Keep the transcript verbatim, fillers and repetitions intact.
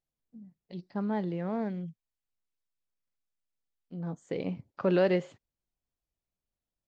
El camaleón, no sé, colores.